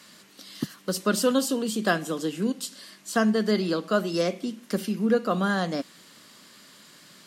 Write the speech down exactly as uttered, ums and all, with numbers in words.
Les persones sol·licitants dels ajuts s'han d'adherir al codi ètic que figura com a annex.